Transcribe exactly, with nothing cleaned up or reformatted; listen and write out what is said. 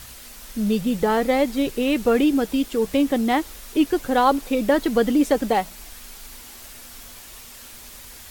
मिगी डर ऐ जे एह् बड़ी मती चोटें कन्नै इक खराब खेढा च बदली सकदा ऐ।